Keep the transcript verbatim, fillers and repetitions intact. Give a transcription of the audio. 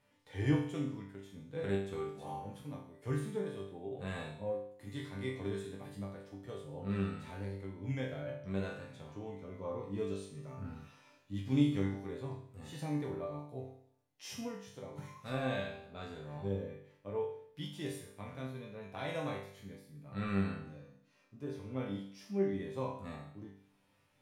대역전극을 펼치는데 그렇죠, 그렇죠. 와 엄청나고 결승전에서도 네. 어, 굉장히 간격이 벌어졌을 때 마지막까지 좁혀서 음. 잘 해서 결국 은메달 은메달 됐죠. 좋은 결과로 이어졌습니다. 음. 이분이 결국 그래서 네. 시상대 올라갔고 춤을 추더라고요. 네 맞아요. 네 바로 비티에스 방탄소년단의 다이너마이트 춤이었습니다. 음. 네. 근데 정말 이 춤을 위해서 네. 우리